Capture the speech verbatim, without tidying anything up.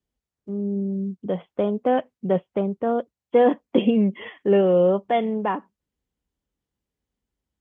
อืม The Stranger The Stranger Things หรือเป็นแบบ